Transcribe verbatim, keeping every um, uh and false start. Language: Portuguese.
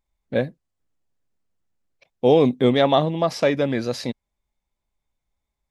É. Ou eu me amarro numa saída mesmo, assim.